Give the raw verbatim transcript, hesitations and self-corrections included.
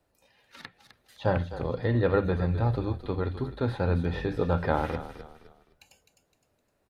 Certo, egli avrebbe tentato tutto per tutto e sarebbe sceso da Carr.